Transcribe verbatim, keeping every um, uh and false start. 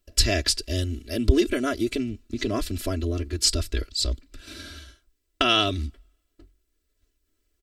text, and, and believe it or not, you can you can often find a lot of good stuff there. So, um,